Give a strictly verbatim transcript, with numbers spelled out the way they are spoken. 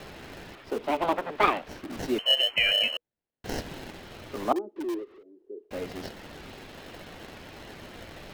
So take a look at the backs and see if the larger phases